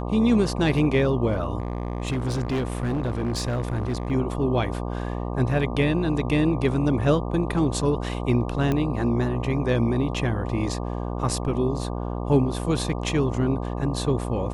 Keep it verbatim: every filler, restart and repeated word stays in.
He knew Miss Nightingale well. She was a dear friend of himself and his beautiful wife, and had again and again given them help and counsel in planning and managing their many charities, hospitals, homes for sick children, and so forth.